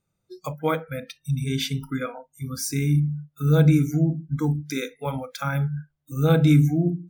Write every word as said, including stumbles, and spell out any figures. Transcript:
appointment in Haitian Creole, you will say rendezvous docteur. One more time, rendezvous